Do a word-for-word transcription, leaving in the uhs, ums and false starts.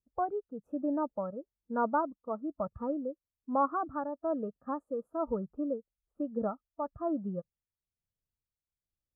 ପରି କିଛିଦିନ ପରେ ନବାବ କହି ପଠାଇଲେ, ମହାଭାରତ ଲେଖା ଶେଷ ହୋଇଥିଲେ ଶୀଘ୍ର ପଠାଇ ଦିଅ।